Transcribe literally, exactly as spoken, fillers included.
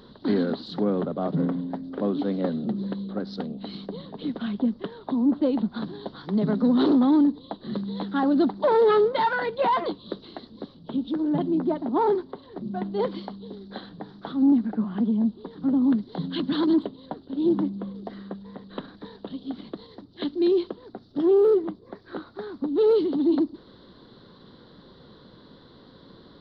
Fear swirled about her, closing in, pressing. If I get home safe, I'll never go out alone. I was a fool, never again. If you let me get home for this, I'll never go out again alone. I promise. Please. Please. Let me. Please. Please, please.